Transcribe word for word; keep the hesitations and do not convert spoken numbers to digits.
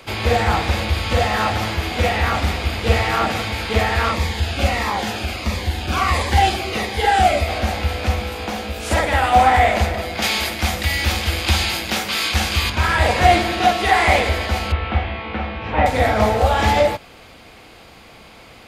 down, down, down, down, down, down. I think you do. Take it away. I hate the game. Take it away.